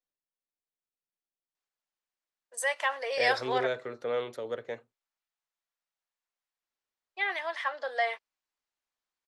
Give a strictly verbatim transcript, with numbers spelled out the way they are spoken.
ازيك عاملة ايه؟ ايه آآ الحمد لله اخبارك؟ كله تمام، أنتِ أخبارِك إيه؟ يعني اهو الحمد لله.